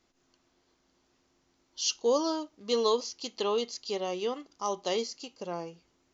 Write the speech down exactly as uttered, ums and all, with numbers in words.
школа беловский троицкий район алтайский край